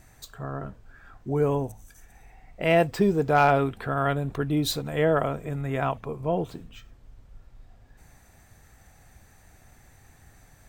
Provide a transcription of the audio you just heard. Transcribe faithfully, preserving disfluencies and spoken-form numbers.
current will add to the diode current and produce an error in the output voltage.